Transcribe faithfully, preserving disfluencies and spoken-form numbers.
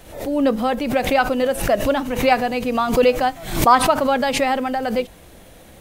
पूर्ण भर्ती प्रक्रिया को निरस्त कर पुनः प्रक्रिया करने की मांग को लेकर भाजपा कवर्धा शहर मंडल अध्यक्ष